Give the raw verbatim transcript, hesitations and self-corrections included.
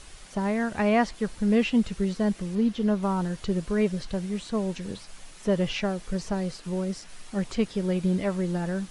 "Sire, I ask your permission to present the Legion of Honor to the bravest of your soldiers," said a sharp, precise voice, articulating every letter.